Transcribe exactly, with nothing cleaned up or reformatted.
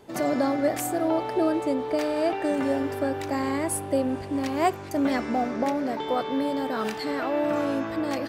ចូលដល់វគ្គស្រួលខ្លួនជាងគេគឺយើងធ្វើការ steam ភ្នែកសម្រាប់បងបងដែលគាត់មានអារម្មណ៍ថាអូយភ្នែក